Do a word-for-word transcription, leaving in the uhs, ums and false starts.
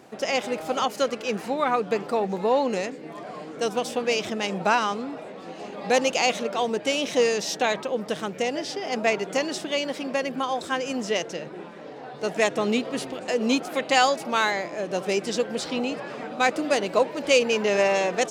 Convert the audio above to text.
Eigenlijk vanaf dat ik in Voorhout ben komen wonen, dat was vanwege mijn baan, ben ik eigenlijk al meteen gestart om te gaan tennissen. En bij de tennisvereniging ben ik me al gaan inzetten. Dat werd dan niet, bespre- niet verteld, maar uh, dat weten ze ook misschien niet. Maar toen ben ik ook meteen in de uh,